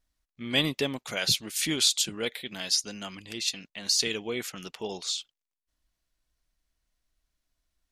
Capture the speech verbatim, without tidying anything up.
Many Democrats refused to recognize the nomination and stayed away from the polls.